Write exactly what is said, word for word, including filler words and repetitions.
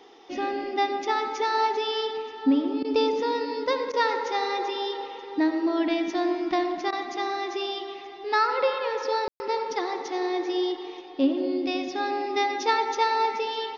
സ്വന്തം ചാച്ചാജി നിന്റെ സ്വന്തം ചാച്ചാജി നമ്മുടെ സ്വന്തം ചാച്ചാജി നാടിനു സ്വന്തം ചാച്ചാജി എന്റെ സ്വന്തം ചാച്ചാജി